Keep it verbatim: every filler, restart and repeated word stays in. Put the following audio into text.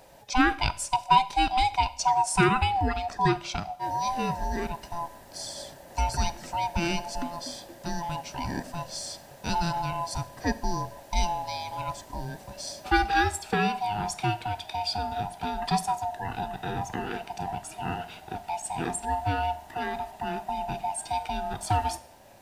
Jackets, if they can't make it till the Saturday morning collection. We have a lot of totes. There's like three bags in this elementary office, and then there's a couple in the middle school office. For the past five years, character education has been just as important as our academics here at B C S. We're very proud of Bradley that he's taken service